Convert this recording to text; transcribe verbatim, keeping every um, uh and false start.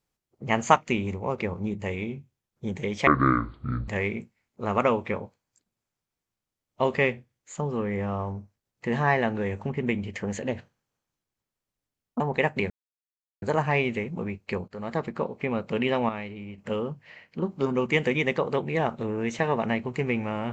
nhan sắc thì đúng là kiểu nhìn thấy nhìn thấy tranh nhìn thấy là bắt đầu kiểu ok. Xong rồi ờ, thứ hai là người ở cung thiên bình thì thường sẽ đẹp. Có một cái đặc điểm rất là hay đấy, bởi vì kiểu tớ nói thật với cậu, khi mà tớ đi ra ngoài thì tớ lúc đầu, đầu tiên tớ nhìn thấy cậu tớ cũng nghĩ là ừ chắc là bạn này cung thiên bình mà.